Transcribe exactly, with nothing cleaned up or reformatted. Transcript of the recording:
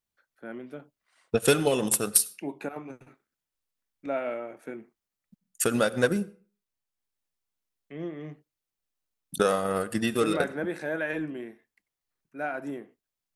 فاهم انت؟ ده فيلم ولا مسلسل؟ والكلام ده. لا، فيلم. فيلم اجنبي؟ امم ده جديد فيلم ولا قديم؟ اجنبي خيال علمي. لا، قديم.